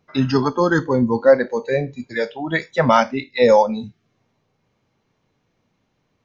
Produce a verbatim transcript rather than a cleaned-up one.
Il giocatore può invocare potenti creature chiamate Eoni.